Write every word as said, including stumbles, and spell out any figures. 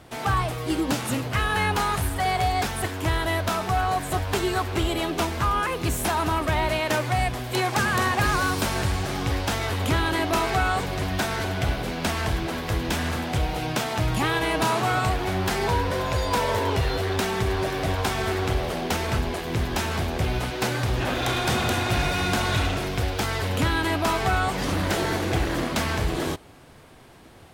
Why you it's an animal, said it's a cannibal world, so be obedient, don't argue, some are ready to rip you right off. Cannibal world, cannibal world. Cannibal world.